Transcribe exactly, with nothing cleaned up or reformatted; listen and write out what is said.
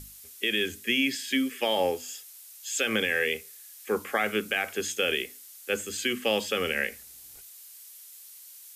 It is the Sioux Falls Seminary for private Baptist study. That's the Sioux Falls Seminary.